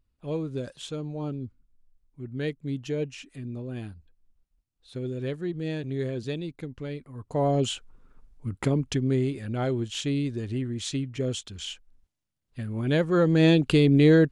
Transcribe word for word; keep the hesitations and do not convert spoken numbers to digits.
Oh, that someone would make me judge in the land, so that every man who has any complaint or cause would come to me, and I would see that he received justice. And whenever a man came near